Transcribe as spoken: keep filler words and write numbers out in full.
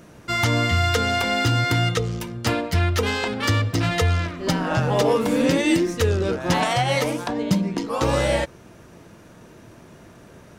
La revue de presse.